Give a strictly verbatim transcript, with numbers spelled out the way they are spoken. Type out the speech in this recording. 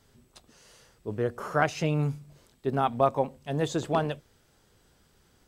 A little bit of crushing, did not buckle. And this is one that